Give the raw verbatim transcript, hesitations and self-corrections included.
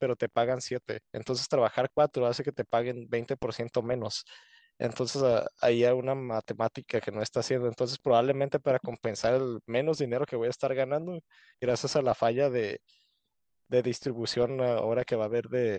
pero te pagan siete. Entonces trabajar cuatro hace que te paguen veinte por ciento menos. Entonces ah, ahí hay una matemática que no está haciendo. Entonces probablemente para compensar el menos dinero que voy a estar ganando, gracias a la falla de, de distribución ah, ahora que va a haber de